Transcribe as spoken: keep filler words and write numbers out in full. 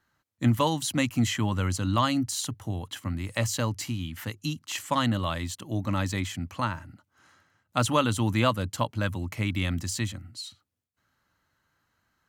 involves making sure there is aligned support from the S L T for each finalised organisation plan, as well as all the other top-level K D M decisions.